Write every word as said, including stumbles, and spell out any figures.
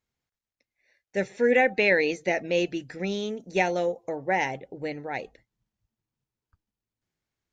The fruit are berries that may be green, yellow, or red when ripe.